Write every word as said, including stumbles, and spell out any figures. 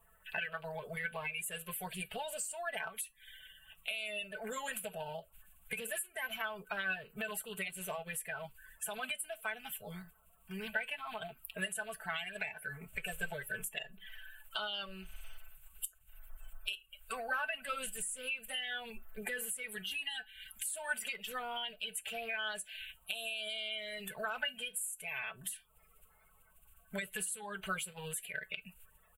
I don't remember what weird line he says before he pulls a sword out and ruins the ball. Because isn't that how uh, middle school dances always go? Someone gets in a fight on the floor, and they break it all up, and then someone's crying in the bathroom because their boyfriend's dead. Um, it, Robin goes to save them, goes to save Regina, swords get drawn, it's chaos, and Robin gets stabbed with the sword Percival is carrying.